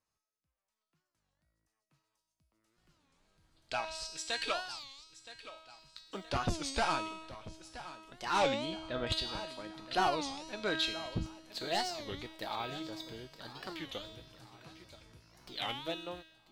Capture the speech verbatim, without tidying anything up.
Das ist der Klaus. Und das ist der Ali. Und der Ali, der möchte seinem Freund dem Klaus ein Bild schicken. Zuerst übergibt der Ali das Bild an die Computeranwendung. Die Anwendung